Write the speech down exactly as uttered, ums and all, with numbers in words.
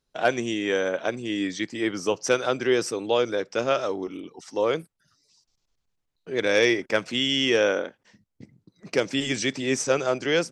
انهي انهي جي تي اي بالظبط؟ سان اندرياس اونلاين لعبتها او الاوفلاين؟ غير ايه كان في كان في جي تي اي سان اندرياس